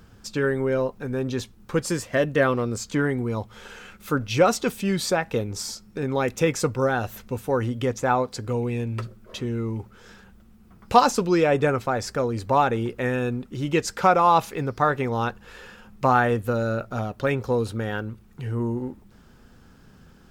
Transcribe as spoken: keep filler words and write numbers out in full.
steering wheel and then just puts his head down on the steering wheel for just a few seconds and like takes a breath before he gets out to go in to possibly identify Scully's body. And he gets cut off in the parking lot by the uh, plainclothes man who